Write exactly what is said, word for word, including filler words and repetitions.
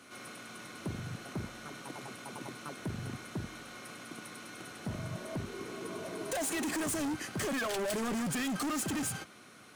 助けてください。彼らは我々を全員殺す気です。